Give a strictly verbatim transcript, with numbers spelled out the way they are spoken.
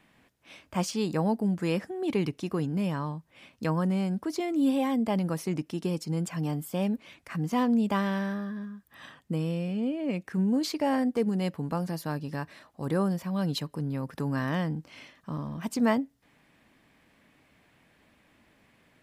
다시 영어 공부에 흥미를 느끼고 있네요. 영어는 꾸준히 해야 한다는 것을 느끼게 해주는 정연쌤, 감사합니다. 네, 근무 시간 때문에 본방사수하기가 어려운 상황이셨군요, 그동안. 어, 하지만